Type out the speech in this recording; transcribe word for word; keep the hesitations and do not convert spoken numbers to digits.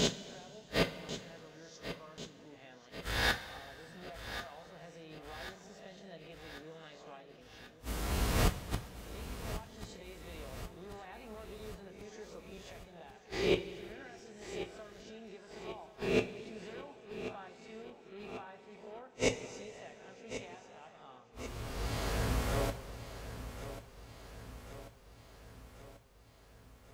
travel. Uh, you have a rear car through handling. Uh, this new car also has a riding suspension that gives it a real nice riding. Thank you for watching today's video. We will be adding more videos in the future, so keep checking that. If you're interested in this Star machine, give us a call. eight two zero, three five two, three five three four. See us at country gas dot com.